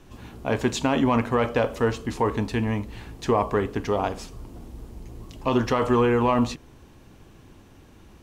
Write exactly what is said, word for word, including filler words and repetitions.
Uh, if it's not, you want to correct that first before continuing to operate the drive. Other drive-related alarms.